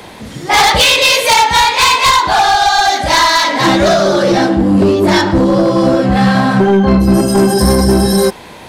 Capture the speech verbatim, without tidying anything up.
lakini sepanda moja na roho yangu itapona.